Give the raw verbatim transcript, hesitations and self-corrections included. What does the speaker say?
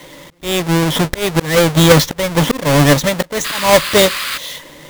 Pegula, su Pegula e di Stupendo su Rogers, mentre questa notte